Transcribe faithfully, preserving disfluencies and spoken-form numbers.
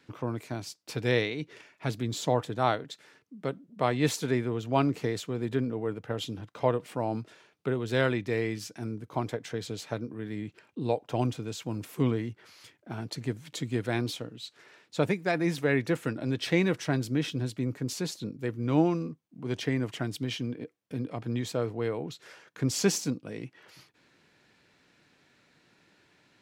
Coronacast today has been sorted out. But by yesterday, there was one case where they didn't know where the person had caught it from, but it was early days and the contact tracers hadn't really locked onto this one fully uh, to give to give answers. So I think that is very different. And the chain of transmission has been consistent. They've known with a chain of transmission in, up in New South Wales consistently.